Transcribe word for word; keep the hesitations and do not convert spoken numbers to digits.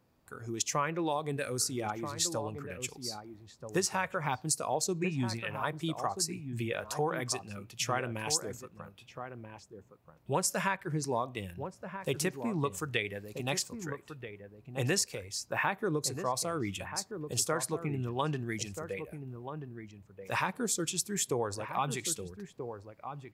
who is trying to log into O C I using stolen credentials. This hacker happens to also be using an I P proxy via a Tor exit node to try to mask their footprint. Once the hacker has logged in, they typically look for data they can exfiltrate. In this case, the hacker looks across our regions and starts looking in the London region for data. The hacker searches through stores like Object Store